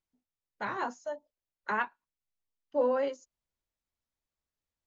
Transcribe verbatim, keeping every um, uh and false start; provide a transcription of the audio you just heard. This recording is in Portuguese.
Passa. Ah, pois.